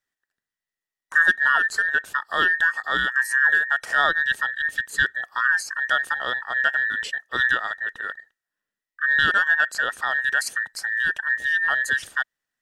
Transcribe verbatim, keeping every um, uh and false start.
Covid neunzehn wird vor allem durch eure Nasale ertragen, die von infizierten Aas und dann von euren anderen Menschen eingeatmet werden. Mehrere Ärzte erfahren, wie das funktioniert und wie man sich ver